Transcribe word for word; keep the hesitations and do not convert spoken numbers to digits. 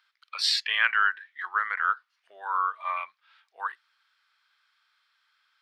a standard urimeter or um, or